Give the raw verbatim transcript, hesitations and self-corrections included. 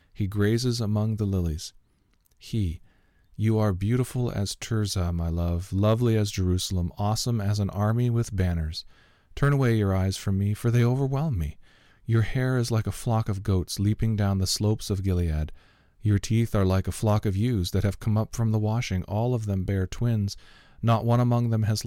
He grazes among the lilies. He, you are beautiful as Tirzah, my love, lovely as Jerusalem, awesome as an army with banners. Turn away your eyes from me, for they overwhelm me. Your hair is like a flock of goats leaping down the slopes of Gilead. Your teeth are like a flock of ewes that have come up from the washing. All of them bear twins. Not one among them has